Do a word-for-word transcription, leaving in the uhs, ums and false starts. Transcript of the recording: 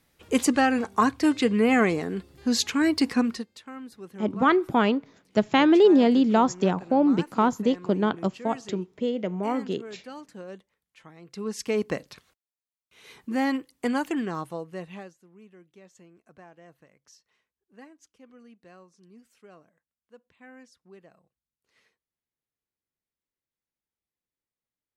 It's about an octogenarian who's trying to come to terms with her At life. One point, the family nearly lost their home because they could not afford to pay the mortgage. And her adulthood, trying to escape it. Then another novel that has the reader guessing about ethics. That's Kimberly Bell's new thriller, The Paris Widow.